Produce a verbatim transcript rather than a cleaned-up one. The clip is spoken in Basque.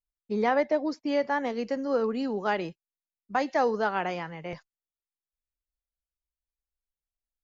Hilabete guztietan egiten du euri ugari, baita uda garaian ere.